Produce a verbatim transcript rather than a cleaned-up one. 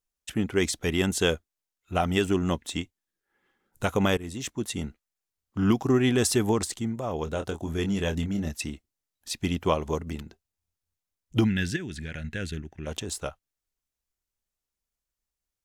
printr-o experiență la miezul nopții, dacă mai reziști puțin, lucrurile se vor schimba odată cu venirea dimineții, spiritual vorbind. Dumnezeu îți garantează lucrul acesta.